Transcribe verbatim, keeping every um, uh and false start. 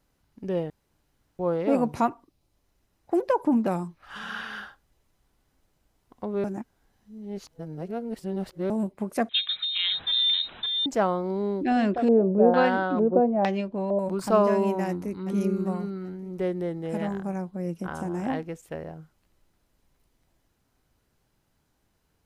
네. 이거 뭐예요? 밥, 콩닥콩닥. 어, 왜, 이거나 너무 복잡. 정, 응, 그 물건, 콩닥콩닥, 무, 물건이 아니고 감정이나 무서움, 느낌 뭐 음, 네네네. 그런 아, 거라고 아, 얘기했잖아요. 알겠어요.